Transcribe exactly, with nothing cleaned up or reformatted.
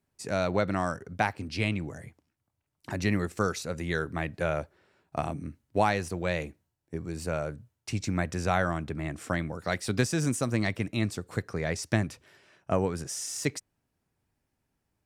uh, webinar back in January, uh, January first of the year. My uh, um, Why is the Way. It was uh, teaching my desire on demand framework. Like, so this isn't something I can answer quickly. I spent, uh, what was it, six